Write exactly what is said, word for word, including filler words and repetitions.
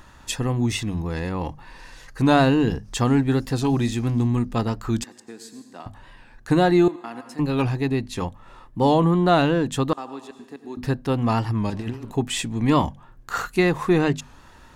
처럼 우시는 거예요. 그날 전을 비롯해서 우리 집은 눈물바다 그 자체였습니다. 그날 이후 많은 생각을 하게 됐죠. 먼 훗날 저도 아버지한테 못했던 말 한마디를 곱씹으며 크게 후회할